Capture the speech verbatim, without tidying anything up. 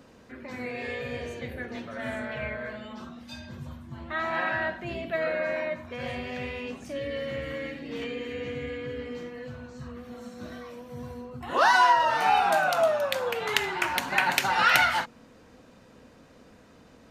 Christopher McLaren, happy birthday to you.